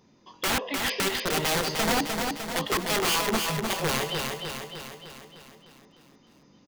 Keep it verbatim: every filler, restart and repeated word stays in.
Dort steht der Meister und Unterlagen zugleich.